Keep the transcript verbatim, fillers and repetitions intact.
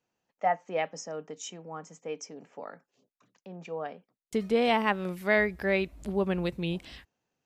that's the episode that you want to stay tuned for. Enjoy. Today I have a very great woman with me.